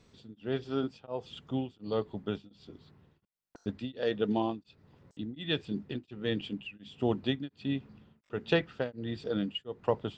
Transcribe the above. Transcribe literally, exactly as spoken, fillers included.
residents, health, schools, and local businesses. The D A demands immediate intervention to restore dignity, protect families, and ensure proper